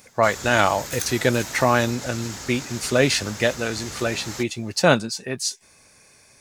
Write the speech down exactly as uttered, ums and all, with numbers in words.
right now, if you're going to try and, and beat inflation and get those inflation-beating returns, it's it's